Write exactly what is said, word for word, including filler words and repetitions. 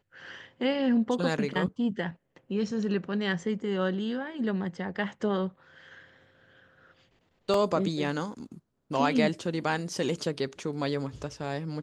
Es un poco Suena rico. picantita. Y eso se le pone aceite de oliva y lo machacas todo. Todo papilla, Eh, ¿no? No, acá el Sí, choripán se le echa ketchup, mayo, mostaza, es mucho